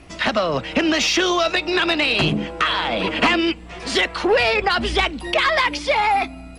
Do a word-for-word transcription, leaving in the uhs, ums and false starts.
Pebble in the shoe of ignominy. I am the Queen of the Galaxy!